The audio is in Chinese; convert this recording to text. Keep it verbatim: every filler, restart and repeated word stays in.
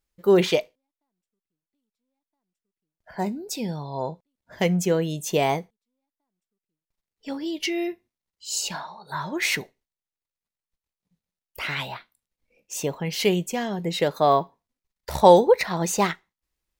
故事。很久很久以前，有一只小老鼠。它呀，喜欢睡觉的时候头朝下，